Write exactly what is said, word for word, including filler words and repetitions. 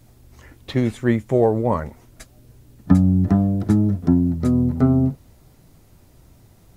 two, three, four, one.